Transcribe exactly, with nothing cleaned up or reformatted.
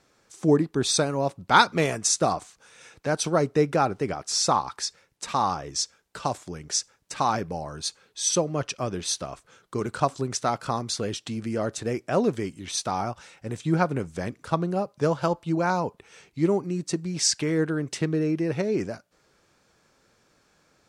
forty percent off Batman stuff. That's right. They got it. They got socks, ties, cufflinks, tie bars, so much other stuff. Go to cufflinks.com slash DVR today. Elevate your style. And if you have an event coming up, they'll help you out. You don't need to be scared or intimidated. Hey, that